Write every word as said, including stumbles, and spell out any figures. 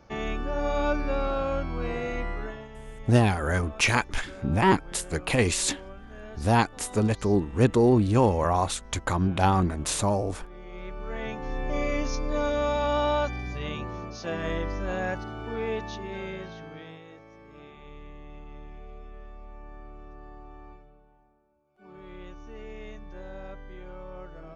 There, old chap, that's the case. That's the little riddle you're asked to come down and solve. Is nothing save that which is within, within the pure